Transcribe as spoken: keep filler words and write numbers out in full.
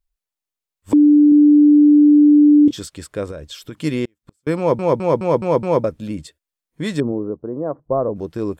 сказать, что Киреев по своему отлить, видимо, уже приняв пару бутылок